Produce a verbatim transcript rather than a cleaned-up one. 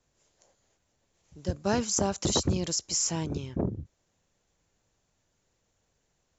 добавь в завтрашнее расписание